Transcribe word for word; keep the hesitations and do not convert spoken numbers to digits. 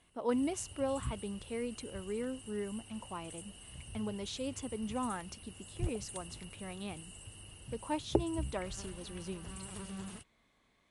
But when Miss Brill had been carried to a rear room and quieted, and when the shades had been drawn to keep the curious ones from peering in, the questioning of Darcy was resumed.